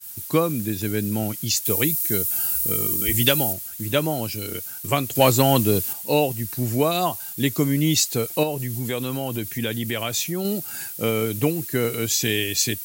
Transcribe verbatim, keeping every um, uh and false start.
comme des événements historiques, euh, évidemment. Évidemment, je, vingt-trois ans de, hors du pouvoir, les communistes hors du gouvernement depuis la libération, euh, donc euh, c'est, c'est